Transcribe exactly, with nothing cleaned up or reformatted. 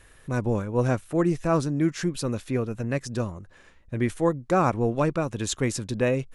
My boy, we'll have forty thousand new troops on the field at the next dawn, and before God we'll wipe out the disgrace of today.